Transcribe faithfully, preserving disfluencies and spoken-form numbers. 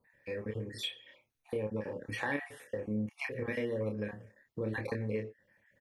مش هي مش عارف، مش هواية ولا ولا كان إيه؟